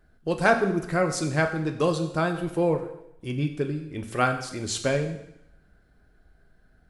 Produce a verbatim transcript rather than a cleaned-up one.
What happened with Carlsen happened a dozen times before. In Italy, in France, in Spain.